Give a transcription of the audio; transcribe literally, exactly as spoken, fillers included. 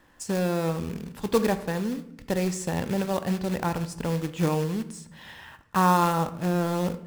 s fotografem, který se jmenoval Anthony Armstrong Jones a